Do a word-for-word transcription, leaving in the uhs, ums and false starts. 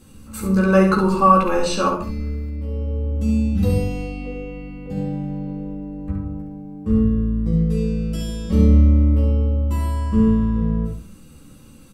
from the local hardware shop.